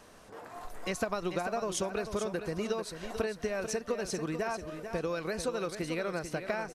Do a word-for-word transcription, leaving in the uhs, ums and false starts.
Esta madrugada dos hombres fueron detenidos frente al cerco de seguridad, pero el resto de los que llegaron hasta acá